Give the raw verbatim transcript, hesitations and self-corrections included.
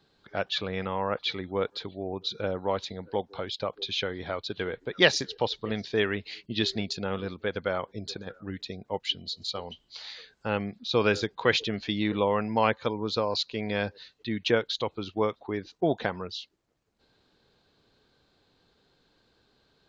actually, and I'll actually work towards uh, writing a blog post up to show you how to do it. But yes, it's possible in theory. You just need to know a little bit about internet routing options and so on. Um, so there's a question for you, Lauren. Michael was asking, uh, do jerk stoppers work with all cameras?